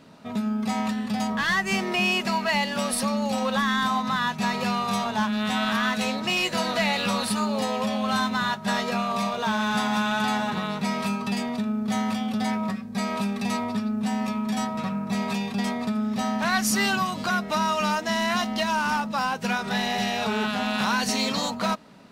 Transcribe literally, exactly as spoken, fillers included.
Ah, dimmi tu bello sola, oh mattaiola, ah, dimmi tu bello sola, mattaiola. E si Luca Paola ne ha già padre meu, ah, si Luca